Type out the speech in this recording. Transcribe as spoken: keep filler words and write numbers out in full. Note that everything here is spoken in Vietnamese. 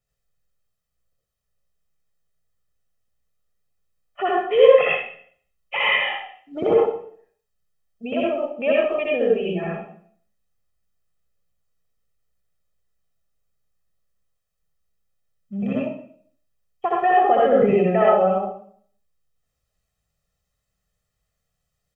biết biết biết cái từ gì nào? Biết chắc biết không có từ gì đứng đầu đâu.